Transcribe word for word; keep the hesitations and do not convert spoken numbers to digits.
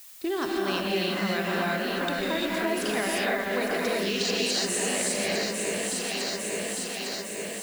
Do not blame me, however, for departing from his character where the deviations are